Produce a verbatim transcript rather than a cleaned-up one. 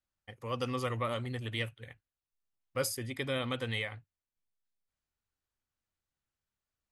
يعني بغض النظر بقى مين اللي بياخده يعني. بس دي كده مدني يعني.